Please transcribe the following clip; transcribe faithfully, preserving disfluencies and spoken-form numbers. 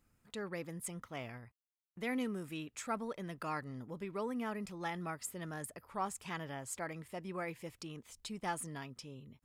Director Raven Sinclair. Their new movie, Trouble in the Garden, will be rolling out into Landmark cinemas across Canada starting February fifteenth, twenty nineteen.